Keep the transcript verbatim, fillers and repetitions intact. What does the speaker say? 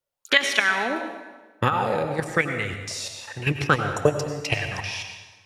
Yes, Daryl. Hi, I'm your friend Nate, and I'm playing Quentin Tamish.